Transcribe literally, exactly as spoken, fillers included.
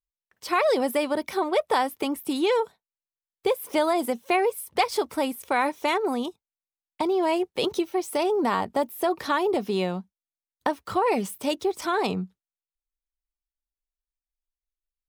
Charlie was able to come with us thanks to you. This villa is a very special place for our family. Anyway, thank you for saying that. That's so kind of you. Of course, take your time.